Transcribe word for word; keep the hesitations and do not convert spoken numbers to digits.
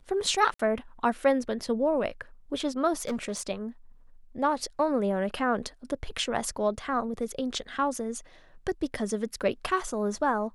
From Stratford, our friends went to Warwick, which is most interesting, not only on account of the picturesque old town with its ancient houses, but because of its great castle as well.